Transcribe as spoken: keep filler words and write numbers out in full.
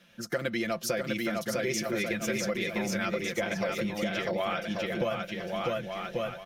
It's going to be an upside defense, be an upside basically against anybody against now that he's got to have P J Watt, but but but